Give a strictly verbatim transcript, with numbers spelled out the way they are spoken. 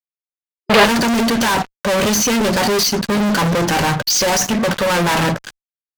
Garuk amaituta pobreziak ekarri zituen kanpotarrak, zehazki portugaldarrak.